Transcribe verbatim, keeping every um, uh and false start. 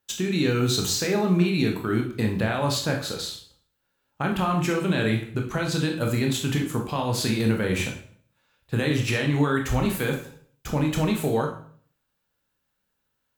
Studios of Salem Media Group in Dallas, Texas. I'm Tom Giovanetti, the president of the Institute for Policy Innovation. Today's January twenty-fifth, twenty twenty-four.